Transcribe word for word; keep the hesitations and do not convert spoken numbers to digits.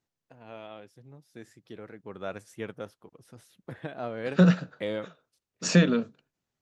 Ah, a veces no sé si quiero recordar ciertas cosas. A ver, eh, Sí, lo-